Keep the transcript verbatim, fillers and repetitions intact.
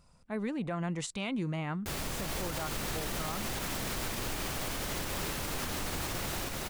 I really don't understand you, ma'am, said poor Doctor Bullfrog.